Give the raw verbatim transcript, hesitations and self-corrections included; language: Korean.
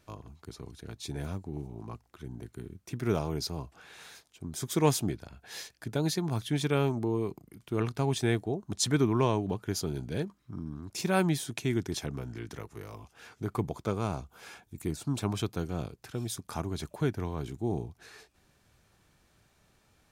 어, 그래서 제가 진행하고 막 그랬는데 그 티비로 나오고 그래서 좀 쑥스러웠습니다. 그 당시에 뭐 박지훈 씨랑 뭐 또 연락도 하고 지내고 뭐 집에도 놀러 가고 막 그랬었는데 음, 티라미수 케이크를 되게 잘 만들더라고요. 근데 그거 먹다가 이렇게 숨 잘못 쉬었다가 티라미수 가루가 제 코에 들어가지고